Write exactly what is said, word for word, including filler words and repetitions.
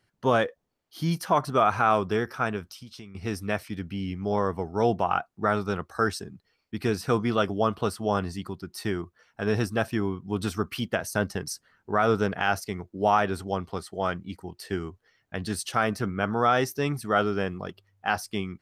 but he talks about how they're kind of teaching his nephew to be more of a robot rather than a person, because he'll be like one plus one is equal to two. And then his nephew will just repeat that sentence rather than asking, why does one plus one equal two? And just trying to memorize things rather than like asking